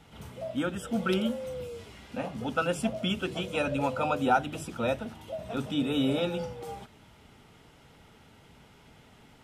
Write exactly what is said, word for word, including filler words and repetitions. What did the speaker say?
E eu descobri, né, botando esse pito aqui, que era de uma cama de ar de bicicleta. Eu tirei ele,